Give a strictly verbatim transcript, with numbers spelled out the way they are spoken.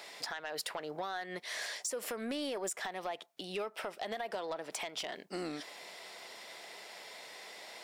the time I was twenty-one. So for me, it was kind of like, you're, perf- and then I got a lot of attention. Mm.